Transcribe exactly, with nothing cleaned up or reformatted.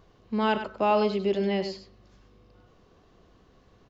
марк палыч бернес